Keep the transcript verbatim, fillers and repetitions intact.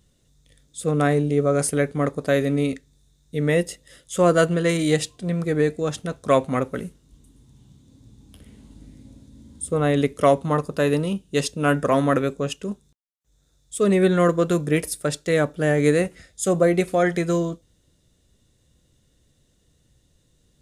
So ನಾ ಇಲ್ಲಿ ಇವಾಗ ಸೆಲೆಕ್ಟ್ ಮಾಡ್ಕೋತಾ ಇದ್ದೀನಿ ಇಮೇಜ್. ಸೊ ಅದಾದಮೇಲೆ ಎಷ್ಟು ನಿಮಗೆ ಬೇಕು ಅಷ್ಟನ್ನ ಕ್ರಾಪ್ ಮಾಡ್ಕೊಳ್ಳಿ. ಸೊ ನಾನು ಇಲ್ಲಿ ಕ್ರಾಪ್ ಮಾಡ್ಕೋತಾ ಇದ್ದೀನಿ, ಎಷ್ಟು ನಾನು ಡ್ರಾ ಮಾಡಬೇಕು ಅಷ್ಟು. ಸೊ ನೀವಿಲ್ಲಿ ನೋಡ್ಬೋದು ಗ್ರಿಡ್ಸ್ ಫಸ್ಟೇ ಅಪ್ಲೈ ಆಗಿದೆ. ಸೊ ಬೈ ಡಿಫಾಲ್ಟ್ ಇದು